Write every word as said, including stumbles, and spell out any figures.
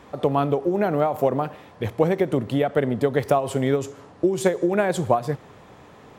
tomando una nueva forma después de que Turquía permitió que Estados Unidos use una de sus bases